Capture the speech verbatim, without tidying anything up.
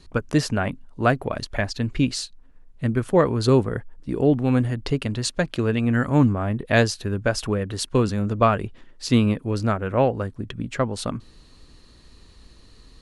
But this night likewise passed in peace, and before it was over, the old woman had taken to speculating in her own mind as to the best way of disposing of the body, seeing it was not at all likely to be troublesome.